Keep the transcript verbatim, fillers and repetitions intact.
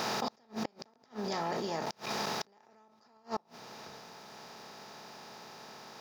จำเป็นต้องทำอย่างละเอียดและรอบคอบ